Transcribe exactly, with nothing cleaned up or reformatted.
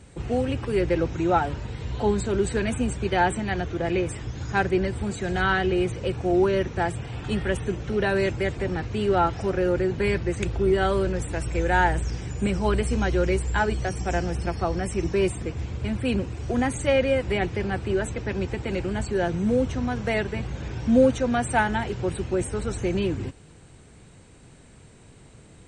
Público y desde lo privado, con soluciones inspiradas en la naturaleza, jardines funcionales, ecohuertas, infraestructura verde alternativa, corredores verdes, el cuidado de nuestras quebradas, mejores y mayores hábitats para nuestra fauna silvestre, en fin, una serie de alternativas que permite tener una ciudad mucho más verde, mucho más sana y por supuesto sostenible.